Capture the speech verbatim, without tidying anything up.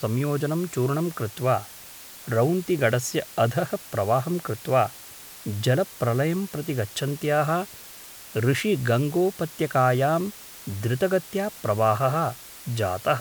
संयोजनं चूर्णं कृत्वा रौन्तिगडस्य अधः प्रवाहं कृत्वा जलप्रलयं प्रति गच्छन्त्याः ऋषिगङ्गोपत्यकायां द्रुतगत्या प्रवाहः जातः।